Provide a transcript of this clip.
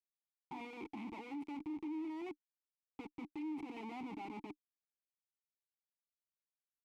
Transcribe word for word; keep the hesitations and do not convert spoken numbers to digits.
I, have I always got something in my life? But the things that I love about it